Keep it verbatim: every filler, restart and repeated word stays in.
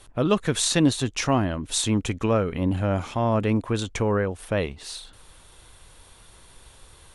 A look of sinister triumph seemed to glow in her hard inquisitorial face.